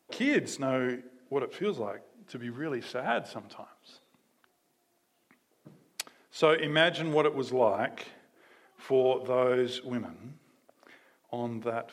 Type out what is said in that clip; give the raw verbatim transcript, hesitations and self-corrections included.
Kids know what it feels like to be really sad sometimes. So imagine what it was like for those women on that